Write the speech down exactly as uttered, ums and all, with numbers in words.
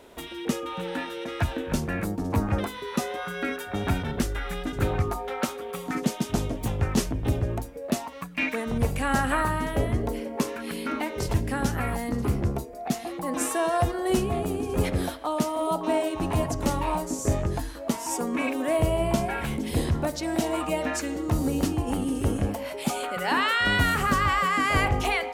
You really get to me, and I